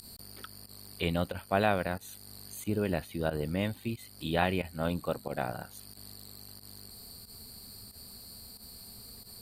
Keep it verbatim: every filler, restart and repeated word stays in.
En otras palabras, sirve la ciudad de Memphis y áreas no incorporadas.